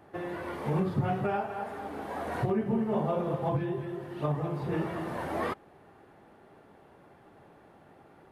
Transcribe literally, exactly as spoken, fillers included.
অনুষ্ঠানটা পরিপূর্ণ হবে যখন সে